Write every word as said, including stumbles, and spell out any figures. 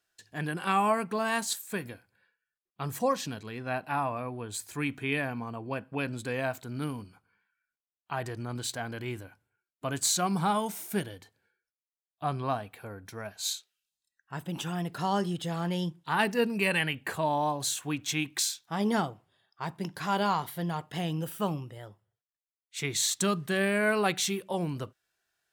and an hourglass figure. Unfortunately, that hour was three p.m. on a wet Wednesday afternoon. I didn't understand it either, but it somehow fitted, unlike her dress. I've been trying to call you, Johnny. I didn't get any call, sweet cheeks. I know. I've been cut off for not paying the phone bill. She stood there like she owned the